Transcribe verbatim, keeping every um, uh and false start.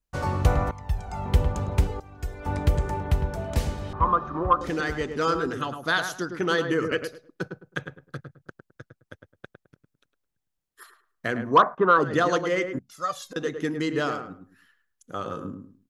How much more can I get done and how faster can I do it? And what can I delegate and trust that it can be done? Um,